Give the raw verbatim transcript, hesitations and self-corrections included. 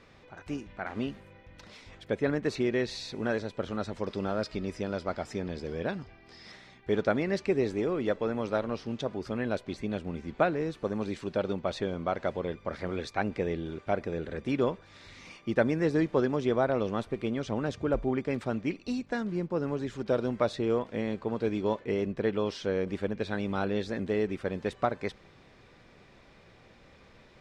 para ti, para mí. Especialmente si eres una de esas personas afortunadas que inician las vacaciones de verano. Pero también es que desde hoy ya podemos darnos un chapuzón en las piscinas municipales, podemos disfrutar de un paseo en barca por, el, por ejemplo, el estanque del Parque del Retiro, y también desde hoy podemos llevar a los más pequeños a una escuela pública infantil y también podemos disfrutar de un paseo, eh, como te digo, eh, entre los eh, diferentes animales de diferentes parques.